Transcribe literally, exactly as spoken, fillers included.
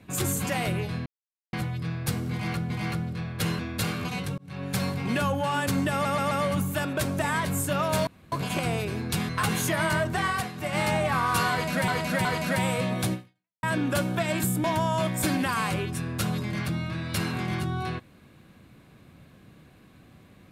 to stay. No one knows them, but that's okay. I'm sure that they are great, great, great. And the base mold tonight.